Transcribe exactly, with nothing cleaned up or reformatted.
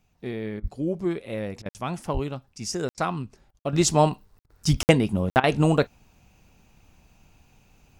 øh, gruppe af klassementsfavoritter, de sidder sammen, og det er ligesom om, de kan ikke noget. Der er ikke nogen, der